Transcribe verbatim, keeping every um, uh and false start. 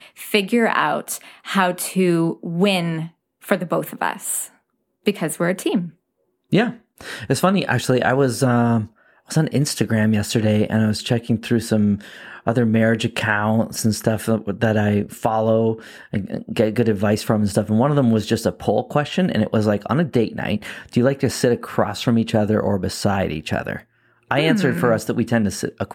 figure out how to win for the both of us because we're a team. Yeah. It's funny, actually. I was um, I was on Instagram yesterday and I was checking through some other marriage accounts and stuff that I follow and get good advice from and stuff. And one of them was just a poll question. And it was like, on a date night, do you like to sit across from each other or beside each other? I mm. answered for us that we tend to sit